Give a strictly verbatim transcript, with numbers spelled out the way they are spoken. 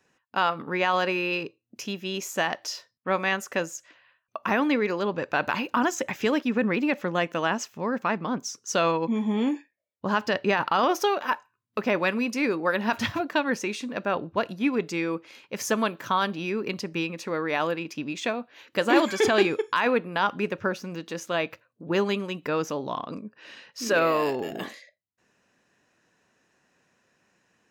um, reality T V set romance, because I only read a little bit, but, but I honestly, I feel like you've been reading it for like the last four or five months. So mm-hmm. we'll have to, yeah. I also, I, okay, when we do, we're going to have to have a conversation about what you would do if someone conned you into being into a reality T V show. Because I will just tell you, I would not be the person that just like willingly goes along. So... Yeah.